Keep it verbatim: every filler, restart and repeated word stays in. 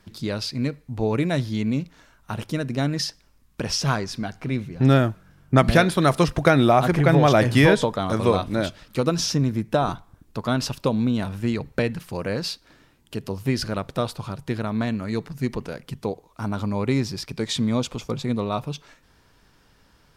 είναι μπορεί να γίνει αρκεί να την κάνεις precise, με ακρίβεια. Ναι. Να πιάνεις τον εαυτό σου που κάνει λάθη, ακριβώς, που κάνει μαλακίες. Εδώ το έκανα εδώ, το λάθος. Ναι. Και όταν συνειδητά το κάνεις αυτό μία, δύο, πέντε φορές και το δεις γραπτά στο χαρτί γραμμένο ή οπουδήποτε και το αναγνωρίζεις και το έχεις σημειώσει πόσες φορές έγινε το λάθος,